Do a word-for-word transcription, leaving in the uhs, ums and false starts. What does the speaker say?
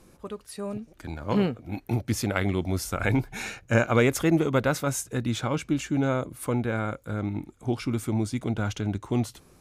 Produktion. Genau, hm. ein bisschen Eigenlob muss sein. Äh, aber jetzt reden wir über das, was äh, die Schauspielschüler von der ähm, Hochschule für Musik und Darstellende Kunst